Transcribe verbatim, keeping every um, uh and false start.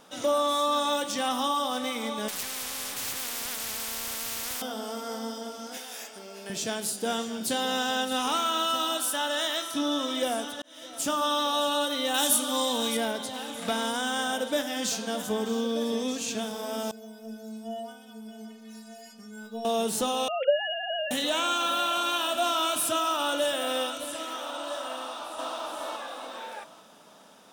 با جهانی نشستم تنها سر کویت، چاری از مویت بر بهش نفروشم. با سال یا با سال